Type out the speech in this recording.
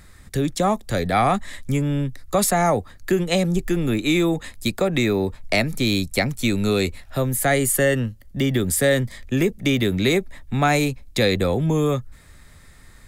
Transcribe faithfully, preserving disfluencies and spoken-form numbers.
Thứ chót thời đó, nhưng có sao, cưng em như cưng người yêu, chỉ có điều ẻm chì chẳng chiều người, hôm say sên, đi đường sên, liếp đi đường liếp, may trời đổ mưa.